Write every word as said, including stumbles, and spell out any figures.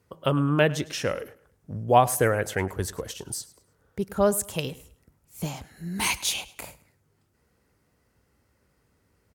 a magic show whilst they're answering quiz questions? Because, Keith, they're magic.